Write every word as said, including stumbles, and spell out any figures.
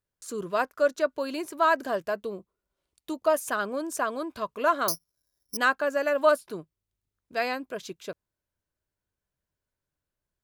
सुरवात करचे पयलींच वाद घालता तूं. तुका सांगून सांगून थकलों हांव. नाका जाल्यार वच तूं. व्यायाम प्रशिक्षक